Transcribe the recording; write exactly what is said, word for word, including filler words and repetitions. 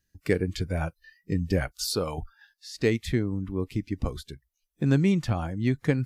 get into that in depth. So stay tuned. We'll keep you posted. In the meantime, you can